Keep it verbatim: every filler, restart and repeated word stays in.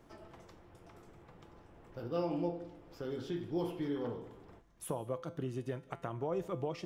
Тогда он мог совершить госпереворот. Sobiq prezident Atamboyev bosh